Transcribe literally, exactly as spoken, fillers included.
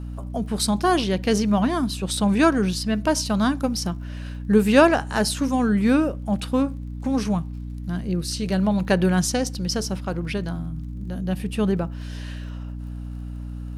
en pourcentage, il n'y a quasiment rien. Sur cent viols, je ne sais même pas s'il y en a un comme ça. Le viol a souvent lieu entre conjoints, hein, et aussi également dans le cas de l'inceste, mais ça, ça fera l'objet d'un, d'un, d'un futur débat.